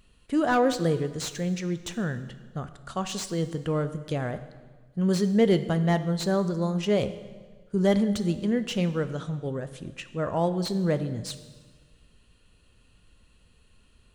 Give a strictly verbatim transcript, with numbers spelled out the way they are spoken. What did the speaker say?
Two hours later the stranger returned, knocked cautiously at the door of the garret, and was admitted by Mademoiselle de Langeais, who led him to the inner chamber of the humble refuge, where all was in readiness.